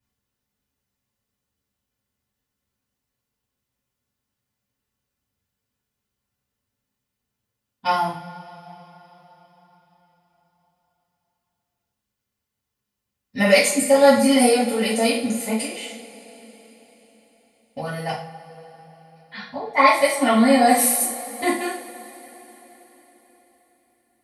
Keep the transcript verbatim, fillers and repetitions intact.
آه. ما بقتش تشتغل دي اللي هي بتقول ايه طيب مش فاكر؟ ولا لا؟ هو انت عارف اسم الأغنية بس.